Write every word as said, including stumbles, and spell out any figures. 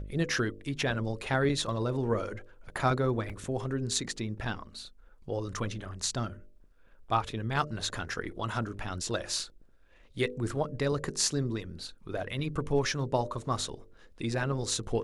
In a troop, each animal carries on a level road a cargo weighing four hundred sixteen pounds, more than twenty-nine stone, but in a mountainous country one hundred pounds less. Yet with what delicate slim limbs, without any proportional bulk of muscle, these animals support